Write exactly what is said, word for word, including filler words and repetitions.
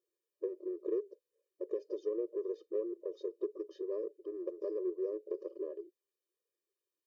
En concret, aquesta zona correspon al sector proximal d'un ventall al·luvial quaternari.